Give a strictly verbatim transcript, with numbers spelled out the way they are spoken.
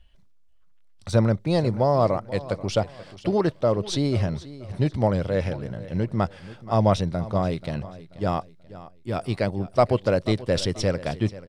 semmoinen pieni vaara, että kun sä tuudittaudut siihen, että nyt mä olin rehellinen ja nyt mä avasin tämän kaiken ja, ja ikään kuin taputtelet itseäsi siitä selkää, että nyt